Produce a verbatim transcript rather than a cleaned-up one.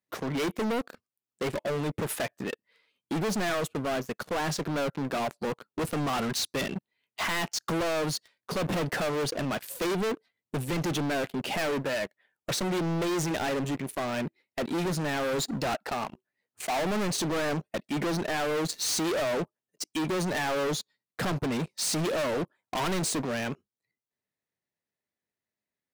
create the look, they've only perfected it. Eagles and Arrows provides the classic American golf look with a modern spin. Hats, gloves, club head covers, and my favorite, the vintage American carry bag, are some of the amazing items you can find at eagles and arrows dot com. Follow them on Instagram at Eagles and Arrows C O. It's Eagles and Arrows Company C O on Instagram.